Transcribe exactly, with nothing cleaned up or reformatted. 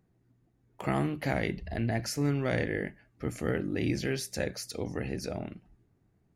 Cronkite, an excellent writer, preferred Lasser's text over his own.